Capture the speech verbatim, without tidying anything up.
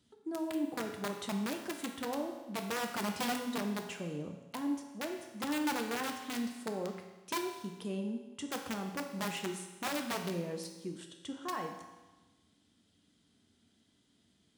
Not knowing quite what to make of it all, the boy continued on the trail and went down the right-hand fork till he came to the clump of bushes where the bears used to hide.